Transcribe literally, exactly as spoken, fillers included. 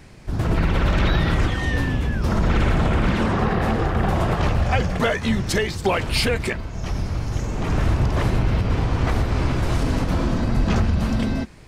I bet you taste like chicken.